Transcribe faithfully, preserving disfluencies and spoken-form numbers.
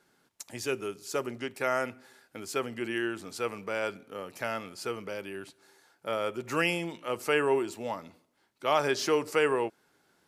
He said the seven good kind and the seven good ears and the seven bad uh, kind and the seven bad ears. Uh, the dream of Pharaoh is one. God has showed Pharaoh